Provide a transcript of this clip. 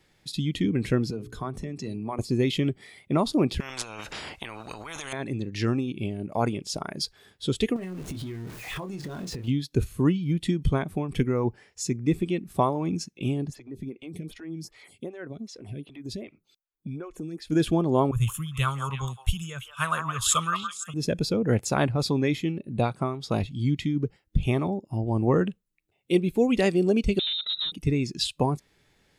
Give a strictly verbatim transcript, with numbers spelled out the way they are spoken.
to YouTube in terms of content and monetization, and also in terms of, you know, where they're at in their journey and audience size. So stick around to hear how these guys have used the free YouTube platform to grow significant followings and significant income streams, and their advice on how you can do the same. Notes and links for this one, along with a free downloadable P D F highlight reel summary of this episode, are at sidehustlenation.com slash YouTube panel, all one word. And before we dive in, let me take a look at today's sponsor.